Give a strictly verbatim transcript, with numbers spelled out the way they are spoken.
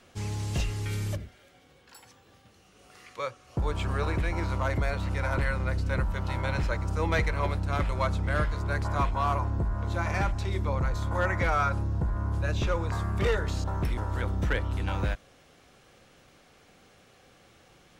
But what you really think is if I manage to get out here in the next ten or fifteen minutes, I can still make it home in time to watch America's Next Top Model, which I have TiVoed, I swear to God. That show is fierce. You're a real prick, you know that?